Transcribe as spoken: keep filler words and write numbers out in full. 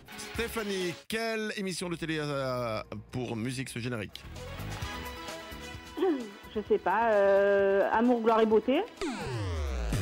Stéphanie, quelle émission de télé a pour musique ce générique? Je sais pas, euh, Amour, gloire et beauté.